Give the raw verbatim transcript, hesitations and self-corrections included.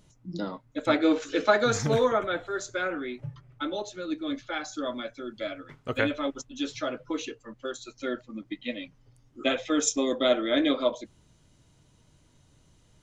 No. If I go if I go slower on my first battery, I'm ultimately going faster on my third battery. Okay. Than if I was to just try to push it from first to third from the beginning. That first slower battery I know helps.